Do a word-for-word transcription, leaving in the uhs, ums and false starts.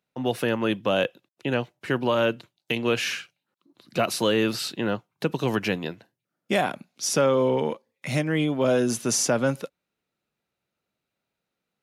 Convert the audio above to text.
humble family, but, you know, pure blood, English, got slaves, you know, typical Virginian. Yeah. So Henry was the seventh